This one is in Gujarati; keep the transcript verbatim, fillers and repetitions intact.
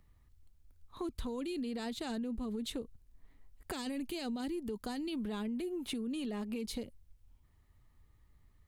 હું થોડી નિરાશા અનુભવું છું કારણ કે અમારી દુકાનની બ્રાન્ડિંગ જૂની લાગે છે.